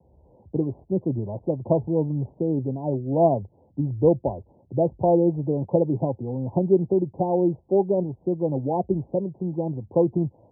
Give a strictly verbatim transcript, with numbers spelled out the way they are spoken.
But it was Snickerdoodle. I still have a couple of them saved, and I love these Built Bars. The best part is that they're incredibly healthy. Only one hundred thirty calories, four grams of sugar, and a whopping seventeen grams of protein.